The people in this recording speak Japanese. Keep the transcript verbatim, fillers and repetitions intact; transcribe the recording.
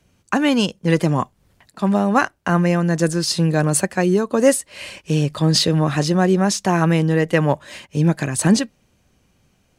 雨に濡れても。こんばんは、雨女ジャズシンガーの酒井陽子です。えー、今週も始まりました。雨に濡れても、今からさんじゅっ